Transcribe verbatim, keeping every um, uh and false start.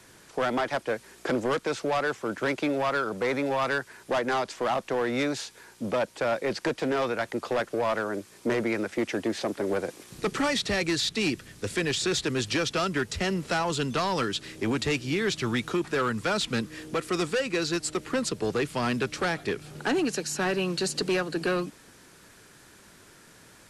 where I might have to convert this water for drinking water or bathing water. Right now it's for outdoor use, but uh, it's good to know that I can collect water and maybe in the future do something with it. The price tag is steep. The finished system is just under ten thousand dollars. It would take years to recoup their investment, but for the Vegas, it's the principle they find attractive. I think it's exciting just to be able to go